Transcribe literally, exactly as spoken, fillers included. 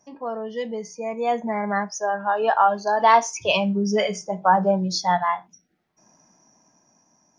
این پروژه بسیاری از نرم افزارهای آزاد است که امروزه استفاده می‌شود.